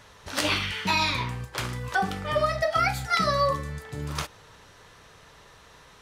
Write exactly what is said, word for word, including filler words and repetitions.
Yeah. Oh, I want the marshmallow.